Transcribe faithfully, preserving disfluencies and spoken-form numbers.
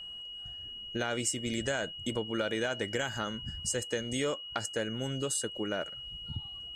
La visibilidad y popularidad de Graham se extendió hasta el mundo secular.